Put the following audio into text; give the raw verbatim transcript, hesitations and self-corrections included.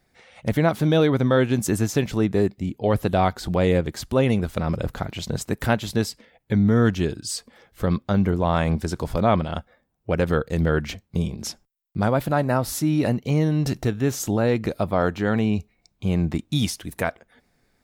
And if you're not familiar with emergence, it's essentially the, the orthodox way of explaining the phenomena of consciousness, that consciousness emerges from underlying physical phenomena, whatever emerge means. My wife and I now see an end to this leg of our journey in the East. We've got